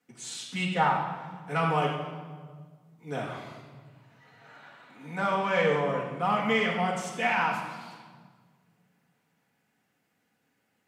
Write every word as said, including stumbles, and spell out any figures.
speak out. And I'm like, no. No way, Lord. Not me. I'm on staff.